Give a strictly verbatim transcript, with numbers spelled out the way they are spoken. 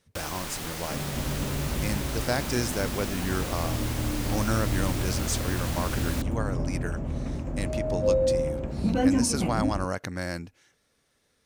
balance in your life. And the fact is that whether you're uh, owner of your own business or you're a marketer, you are a leader and people look to you. And this is why I want to recommend